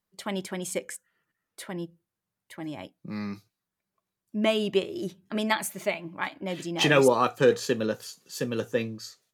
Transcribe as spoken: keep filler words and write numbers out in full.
twenty twenty-six, twenty twenty-eight. Mm. Maybe. I mean, that's the thing, right? Nobody knows. Do you know what? I've heard similar similar things.